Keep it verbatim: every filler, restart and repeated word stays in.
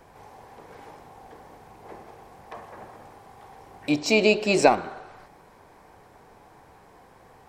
一力山。